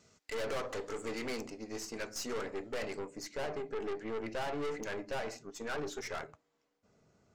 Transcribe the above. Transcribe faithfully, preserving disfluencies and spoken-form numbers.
e adotta i provvedimenti di destinazione dei beni confiscati per le prioritarie finalità istituzionali e sociali.